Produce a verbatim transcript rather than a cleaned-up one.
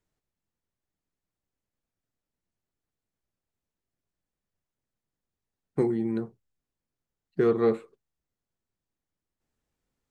Uy, no, qué horror.